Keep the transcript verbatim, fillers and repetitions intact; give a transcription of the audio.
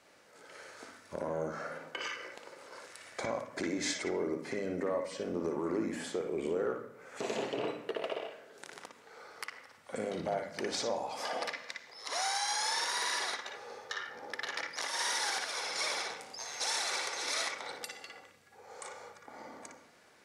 our top piece to where the pin drops into the reliefs that was there, and back this off.